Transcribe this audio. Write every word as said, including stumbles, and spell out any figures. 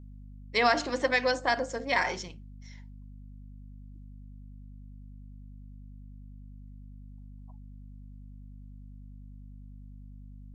Eu acho que você vai gostar da sua viagem.